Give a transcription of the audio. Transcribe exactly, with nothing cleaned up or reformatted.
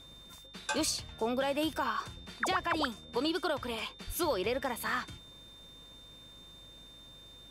よし、こんぐらいでいいか。じゃあかりん、ゴミ袋くれ。巣を入れるからさ。